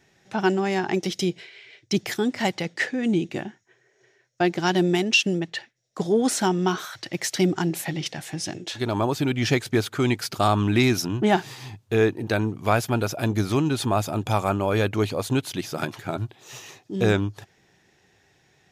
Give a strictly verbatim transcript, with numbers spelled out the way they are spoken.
Paranoia eigentlich die, die Krankheit der Könige, weil gerade Menschen mit großer Macht extrem anfällig dafür sind. Genau, man muss ja nur die Shakespeares Königsdramen lesen, ja. äh, dann weiß man, dass ein gesundes Maß an Paranoia durchaus nützlich sein kann. Mhm. Ähm,